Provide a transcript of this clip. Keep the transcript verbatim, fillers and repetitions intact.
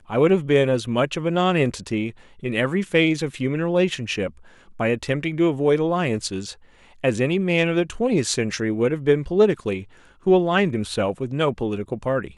I would have been as much of a non-entity in every phase of human relationship by attempting to avoid alliances as any man of the twentieth century would have been politically who aligned himself with no political party.